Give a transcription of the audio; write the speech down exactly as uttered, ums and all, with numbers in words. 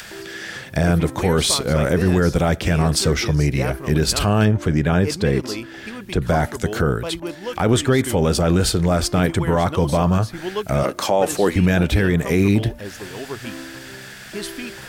And, of course, uh, everywhere that I can on social media. It is time for the United States to back the Kurds. I was grateful as I listened last night to Barack Obama uh, call for humanitarian aid.